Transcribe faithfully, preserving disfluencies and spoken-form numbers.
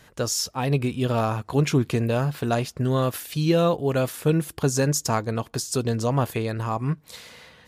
dass einige ihrer Grundschulkinder vielleicht nur vier oder fünf Präsenztage noch bis zu den Sommerferien haben.